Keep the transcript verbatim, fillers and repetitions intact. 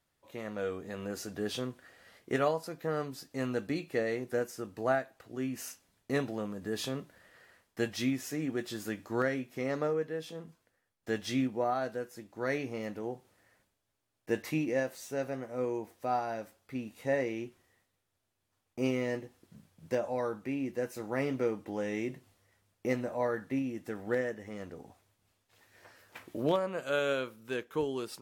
camo in this edition. It also comes in the B K, that's the Black Police Emblem edition, the G C, which is the gray camo edition, the G Y, that's a gray handle, the T F seven oh five P K, and the R B, that's a rainbow blade, and the R D, the red handle. One of the coolest